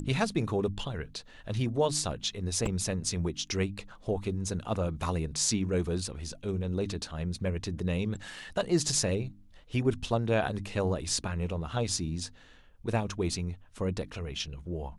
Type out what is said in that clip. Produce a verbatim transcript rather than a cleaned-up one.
He has been called a pirate, and he was such in the same sense in which Drake, Hawkins, and other valiant sea rovers of his own and later times merited the name. That is to say, he would plunder and kill a Spaniard on the high seas without waiting for a declaration of war.